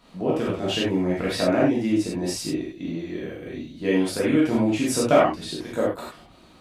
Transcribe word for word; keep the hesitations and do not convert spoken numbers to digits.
Вот и в отношении моей профессиональной деятельности, и я не устаю этому учиться там. То есть это как